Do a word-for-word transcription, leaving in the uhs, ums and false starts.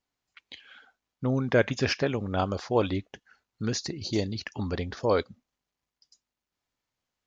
Nun, da diese Stellungnahme vorliegt, müsste ich ihr nicht unbedingt folgen.